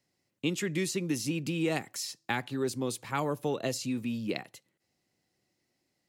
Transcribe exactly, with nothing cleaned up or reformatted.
Introducing the Z D X, Acura's most powerful S U V yet.